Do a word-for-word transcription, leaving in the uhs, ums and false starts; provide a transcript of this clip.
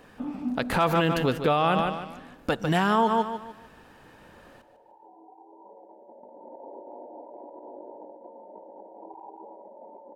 a covenant with God, but now